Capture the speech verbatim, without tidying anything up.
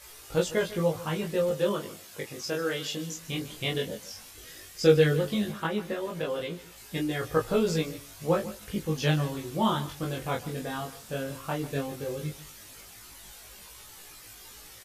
PostgreSQL high availability, the considerations and candidates. So they're looking at high availability, and they're proposing what people generally want when they're talking about the high availability